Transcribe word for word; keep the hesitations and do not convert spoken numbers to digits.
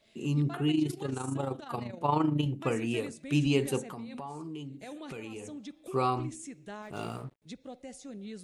increase the number of compounding per year, periods of compounding per year from uh,